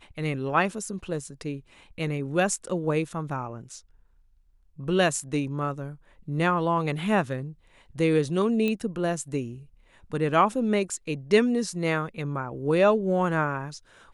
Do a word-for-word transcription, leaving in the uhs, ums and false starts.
and a life of simplicity and a rest away from violence. Bless thee, Mother, now long in heaven. There is no need to bless thee, but it often makes a dimness now in my well-worn eyes